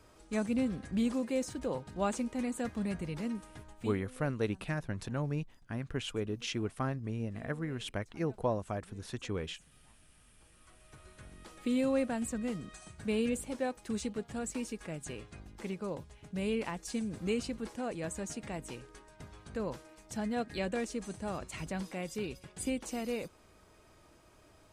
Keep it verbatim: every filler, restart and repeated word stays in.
여기는 미국의 수도 워싱턴에서 보내드리는 Were your friend Lady Catherine to know me, I am persuaded she would find me in every respect ill-qualified for the situation. 브이오에이 방송은 매일 새벽 두 시부터 세 시까지, 그리고 매일 아침 네 시부터 여섯 시까지, 또 저녁 여덟 시부터 자정까지 세 차례